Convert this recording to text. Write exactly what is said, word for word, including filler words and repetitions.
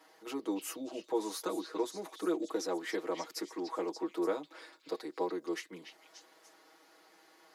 że do odsłuchu pozostałych rozmów, które ukazały się w ramach cyklu Halo Kultura. Do tej pory gośćmi